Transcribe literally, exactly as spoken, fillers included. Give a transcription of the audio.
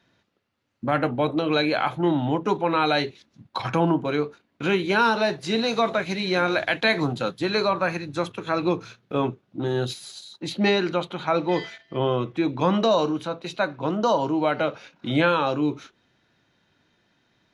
बाट बच्नको लागि आफ्नो मोटोपनालाई घटाउनु पर्यो र यहाँलाई जेले गर्दाखेरि यहाँलाई अट्याक हुन्छ, जेले गर्दाखेरि जस्तो खालको स्मेल जस्तो खालको त्यो गन्धहरू छ त्यस्ता गन्धहरूबाट यहाँहरू